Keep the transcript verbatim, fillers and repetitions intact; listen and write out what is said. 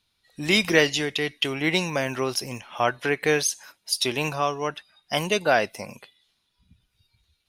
Lee graduated to leading main roles in "Heartbreakers", "Stealing Harvard", and "A Guy Thing".